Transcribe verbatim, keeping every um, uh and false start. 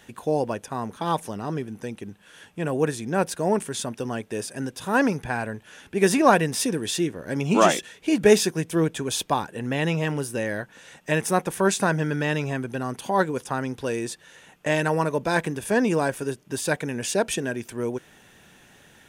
call by Tom Coughlin. I'm even thinking, you know, what is he nuts going for something like this? And the timing pattern, because Eli didn't see the receiver. I mean, he right. just he basically threw it to a spot, and Manningham was there. And it's not the first time him and Manningham have been on target with timing plays. And I want to go back and defend Eli for the, the second interception that he threw.